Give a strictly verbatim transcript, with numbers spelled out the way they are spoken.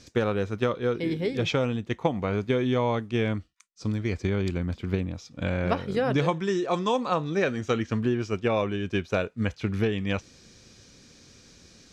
spela det. Så att jag, jag, hej, hej. jag kör en lite combat. Jag, jag, som ni vet, jag gillar Metroidvanias. Eh, Va? Gör det? Det har blivit, av någon anledning så har liksom blivit så att jag har blivit typ så här Metroidvanias